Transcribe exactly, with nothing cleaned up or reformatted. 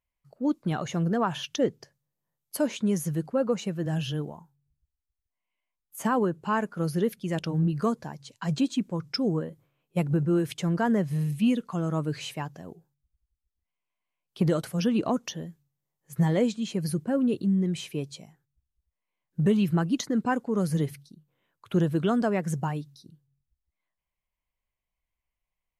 Kłótnia osiągnęła szczyt. Coś niezwykłego się wydarzyło. Cały park rozrywki zaczął migotać, a dzieci poczuły, jakby były wciągane w wir kolorowych świateł. Kiedy otworzyli oczy, znaleźli się w zupełnie innym świecie. Byli w magicznym parku rozrywki, który wyglądał jak z bajki.